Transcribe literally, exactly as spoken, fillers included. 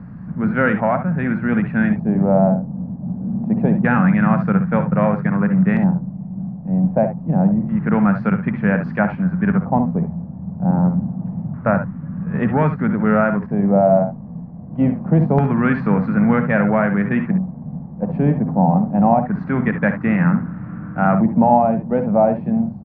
was very hyper. He was really keen to uh, to keep going, and I sort of felt that I was going to let him down. In fact, you know, you, you could almost sort of picture our discussion as a bit of a conflict. Um, but it was good that we were able to uh, give Chris all the resources and work out a way where he could achieve the climb, and I could still get back down uh, with my reservations